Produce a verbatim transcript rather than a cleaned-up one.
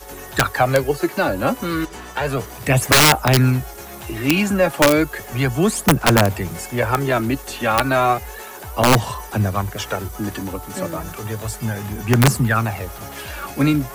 Da kam der große Knall, ne? Also, das war ein Riesenerfolg. Wir wussten allerdings, wir haben ja mit Jana auch an der Wand gestanden mit dem Rücken zur Wand. Und wir wussten, wir müssen Jana helfen. Und in